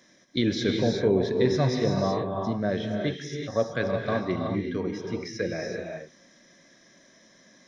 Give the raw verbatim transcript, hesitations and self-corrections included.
Il se compose essentiellement d'images fixes représentant des lieux touristiques célèbres.